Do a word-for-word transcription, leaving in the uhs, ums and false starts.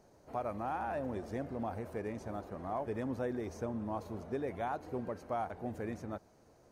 Paraná é um exemplo, uma referência nacional. Teremos a eleição de nossos delegados que vão participar da Conferência Nacional.